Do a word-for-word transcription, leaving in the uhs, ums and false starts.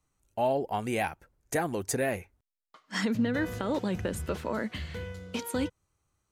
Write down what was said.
All on the app. Download today. I've never felt like this before. It's like